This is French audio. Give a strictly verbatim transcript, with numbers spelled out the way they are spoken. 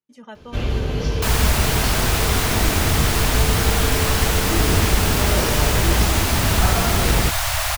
du rapport